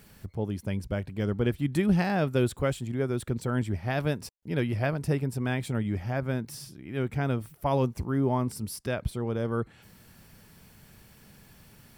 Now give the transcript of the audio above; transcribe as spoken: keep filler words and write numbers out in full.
to pull these things back together. But if you do have those questions, you do have those concerns, you haven't, you know, you haven't taken some action, or you haven't, you know, kind of followed through on some steps or whatever,